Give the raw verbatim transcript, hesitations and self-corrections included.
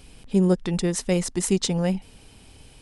He looked into his face beseechingly.